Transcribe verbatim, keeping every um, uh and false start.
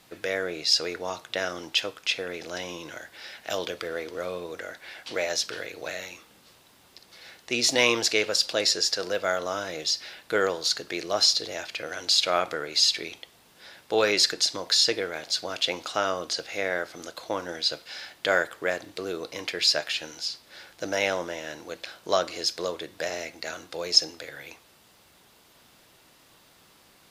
berries, so he walked down Chokecherry Lane or Elderberry Road or Raspberry Way. These names gave us places to live our lives. Girls could be lusted after on Strawberry Street. Boys could smoke cigarettes watching clouds of hair from the corners of dark red-blue intersections. The mailman would lug his bloated bag down Boysenberry.